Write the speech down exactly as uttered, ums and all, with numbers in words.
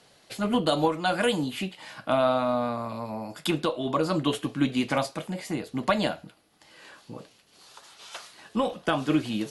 Туда можно ограничить э, каким-то образом доступ людей транспортных средств. Ну, понятно. Вот. Ну, там другие